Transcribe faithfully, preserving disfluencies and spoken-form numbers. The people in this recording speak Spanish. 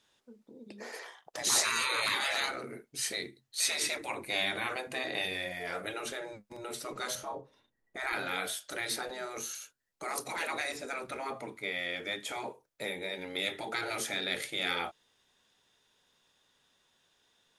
Sí, a ver, sí, sí, sí, porque realmente, eh, al menos en nuestro caso, eran las tres años. Conozco bien lo que dices de la autónoma porque, de hecho, en, en mi época no se elegía